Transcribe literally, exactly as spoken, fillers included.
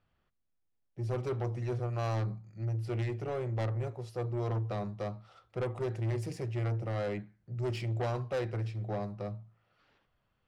Di solito le bottiglie sono mezzo litro e in bar mio costa due euro e ottanta euro, però qui a Trieste si aggira tra i due e cinquanta e i tre e cinquanta.